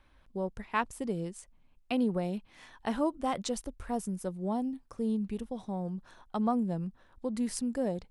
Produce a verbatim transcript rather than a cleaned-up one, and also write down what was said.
Well, perhaps it is. Anyway, I hope that just the presence of one clean, beautiful home among them will do some good,